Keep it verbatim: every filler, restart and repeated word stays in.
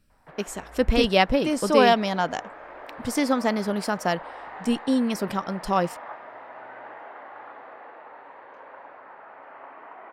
Exakt. För pig är pig. Det är så och det, jag menade. Precis som sen är så liksom så här, det är ingen som kan ta if-